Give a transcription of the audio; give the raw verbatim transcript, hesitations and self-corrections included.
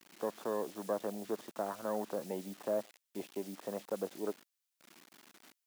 to, co zubaře může přitáhnout nejvíce, ještě více než ta bezúr,